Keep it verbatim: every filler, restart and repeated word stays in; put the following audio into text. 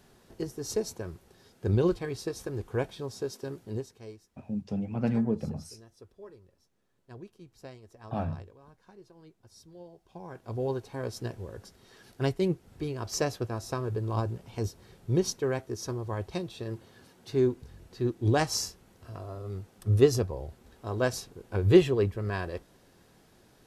is the system, the military system, the correctional system, in this case, 本当に未だに覚えてます。Now we keep saying it's Al Qaeda. Well, Al Qaeda is only a small part of all the terrorist networks, and I think being obsessed with Osama bin Laden has misdirected some of our attention to to less um, visible, uh, less uh, visually dramatic